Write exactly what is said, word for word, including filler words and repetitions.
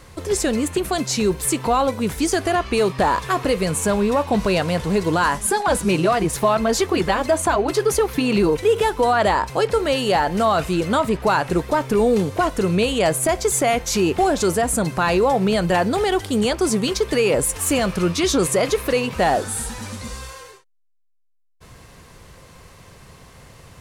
Nutricionista infantil, psicólogo e fisioterapeuta. A prevenção e o acompanhamento regular são as melhores formas de cuidar da saúde do seu filho. Ligue agora, oito seis nove nove quatro quatro um quatro seis sete sete. Rua José Sampaio Almendra, número quinhentos e vinte e três, Centro de José de Freitas.